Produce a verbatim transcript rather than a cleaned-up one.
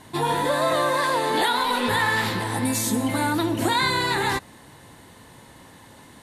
너와 나, 나는 수많은